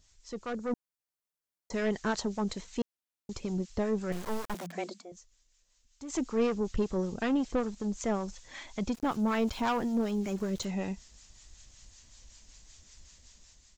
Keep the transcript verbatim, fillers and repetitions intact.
So God removed her in utter want of fear and him with Dover and all other creditors. Disagreeable people who only thought of themselves and did not mind how annoying they were to her.